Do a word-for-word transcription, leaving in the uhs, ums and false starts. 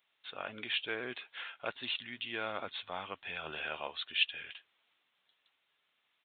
so eingestellt, hat sich Lydia als wahre Perle herausgestellt.